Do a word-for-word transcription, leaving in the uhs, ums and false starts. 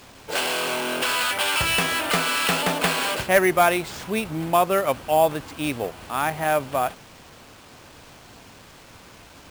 Hey everybody, sweet mother of all that's evil. I have uh,